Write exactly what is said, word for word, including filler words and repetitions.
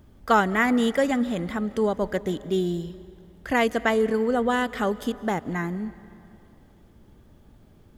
ก่อนหน้านี้ก็ยังเห็นทำตัวปกติดีใครจะไปรู้ละว่าเขาคิดแบบนั้น